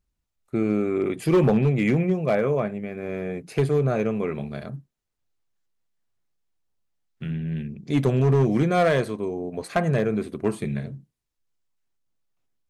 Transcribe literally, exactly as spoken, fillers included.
그 주로 먹는 게 육류인가요? 아니면은 채소나 이런 걸 먹나요? 음, 이 동물은 우리나라에서도 뭐 산이나 이런 데서도 볼 수 있나요?